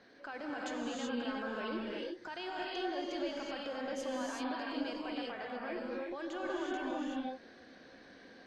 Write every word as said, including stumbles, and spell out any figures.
கடு மற்றும் மீனவ கிராமங்களில் கரையோரத்தில் நிறுத்தி வைக்கப்பட்டிருந்த சுமார் ஐம்பதுக்கும் மேற்பட்ட படகுகள் ஒன்றோடு ஒன்று